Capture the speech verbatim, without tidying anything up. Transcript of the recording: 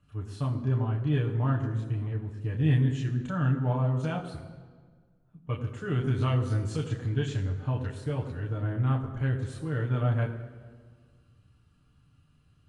With some dim idea of Marjorie's being able to get in if she returned while I was absent. But the truth is I was in such a condition of helter-skelter that I am not prepared to swear that I had